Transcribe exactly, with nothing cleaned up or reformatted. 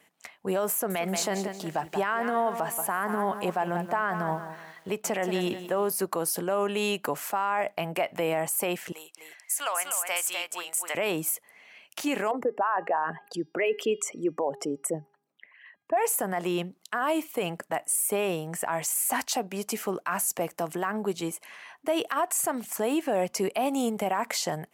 We also mentioned chi va piano, va sano e va lontano, literally those who go slowly, go far and get there safely. Slow and steady wins the race. Chi rompe paga, you break it, you bought it. Personally, I think that sayings are such a beautiful aspect of languages. They add some flavor to any interaction